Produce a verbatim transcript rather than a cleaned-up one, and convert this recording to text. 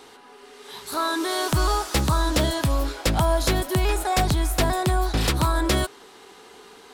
Rendez-vous, rendez-vous, aujourd'hui c'est juste